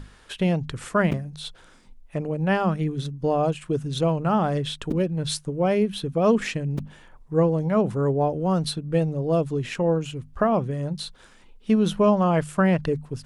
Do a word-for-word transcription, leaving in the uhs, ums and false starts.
extend to France, and when now he was obliged with his own eyes to witness the waves of ocean rolling over what once had been the lovely shores of Provence, he was well nigh frantic with